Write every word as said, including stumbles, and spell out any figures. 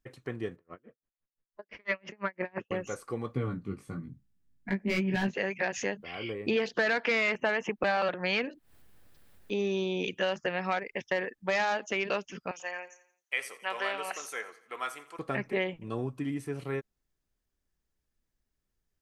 aquí pendiente, ¿vale? Ok, muchísimas Cuentas gracias. cómo te va en tu examen. Ok, gracias, gracias. Dale. Y espero que esta vez sí pueda dormir y todo esté mejor. Espero, voy a seguir todos tus consejos. Eso, Nos toma los vemos. consejos. Lo más importante, Ok. no utilices redes